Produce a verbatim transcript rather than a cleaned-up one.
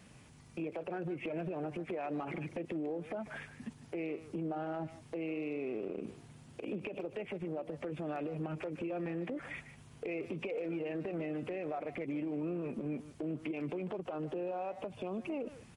y esta transición hacia una sociedad más respetuosa eh, y más eh, y que protege sus datos personales más proactivamente, eh, y que evidentemente va a requerir un, un, un tiempo importante de adaptación que